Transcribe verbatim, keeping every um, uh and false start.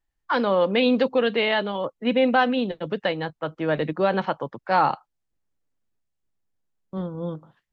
あの、メインどころで、あの、リメンバーミーの舞台になったって言われるグアナファトとか、うんうん。